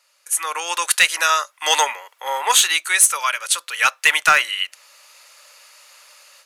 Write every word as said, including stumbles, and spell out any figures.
その朗読的なものももしリクエストがあればちょっとやってみたい